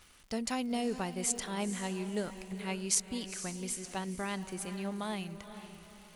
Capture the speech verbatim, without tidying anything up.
Don't I know by this time how you look and how you speak when Missus Van Brandt is in your mind?